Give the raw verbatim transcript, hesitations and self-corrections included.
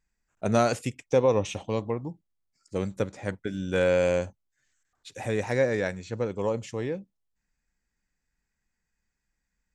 انا في كتاب ارشحه لك برضو، لو انت بتحب ال هي حاجه يعني شبه الجرائم شويه.